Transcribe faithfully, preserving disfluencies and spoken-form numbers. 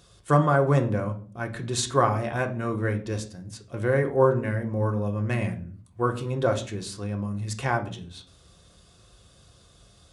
From my window, I could descry, at no great distance, a very ordinary mortal of a man, working industriously among his cabbages.